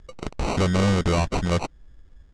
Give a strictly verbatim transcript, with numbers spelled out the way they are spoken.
The murder.